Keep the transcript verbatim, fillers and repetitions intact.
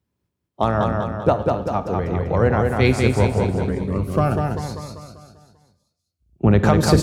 on our, on our belt on top of the radio, or in our face if we're holding the radio in front of us. When it comes to